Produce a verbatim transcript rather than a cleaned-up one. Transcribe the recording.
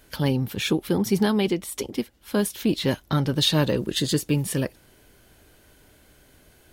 claim for short films, he's now made a distinctive first feature, Under the Shadow, which has just been selected